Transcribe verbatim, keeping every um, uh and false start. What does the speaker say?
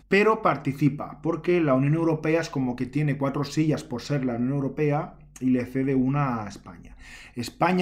pero participa, porque la Unión Europea es como que tiene cuatro sillas por ser la Unión Europea y le cede una a España. España